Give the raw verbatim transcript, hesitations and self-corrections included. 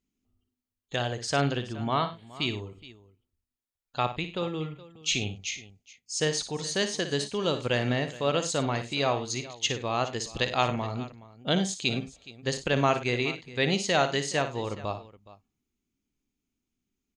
De Alexandre Dumas, fiul. Capitolul cinci. Se scursese destulă vreme fără să mai fie auzit ceva despre Armand. În schimb, despre Marguerite venise adesea vorba.